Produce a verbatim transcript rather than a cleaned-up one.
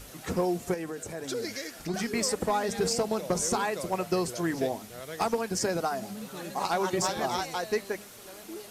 co-favorites heading in. Would you be surprised if someone besides one of those three won? I'm willing to say that I am. I would be surprised. I, I, I think that